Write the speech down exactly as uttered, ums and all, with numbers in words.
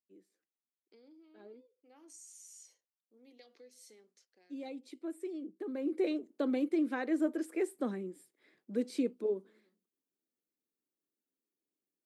Isso. Uhum. Sabe? Nossa, um milhão por cento, cara. E aí, tipo assim, também tem, também tem várias outras questões. Do tipo...